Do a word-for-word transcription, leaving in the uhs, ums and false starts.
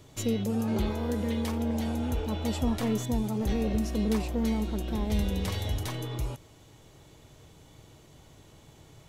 Sibo na mga order namin. Tapos yung price na nakalagay din sa brochure ng pagkain.